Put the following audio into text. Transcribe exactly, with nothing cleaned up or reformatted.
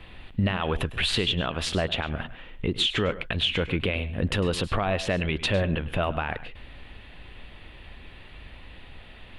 Now, with the precision of a sledgehammer, it struck and struck again until the surprised enemy turned and fell back.